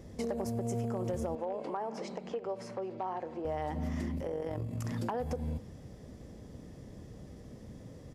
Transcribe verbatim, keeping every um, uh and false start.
Taką specyfiką jazzową, mają coś takiego w swojej barwie, ale to